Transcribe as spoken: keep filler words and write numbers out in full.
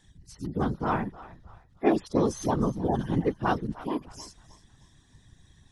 This is one car. There's still some of one hundred thousand points.